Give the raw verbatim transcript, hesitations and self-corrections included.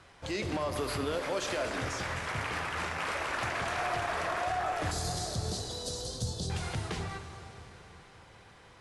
Geyik mağazasına hoş geldiniz.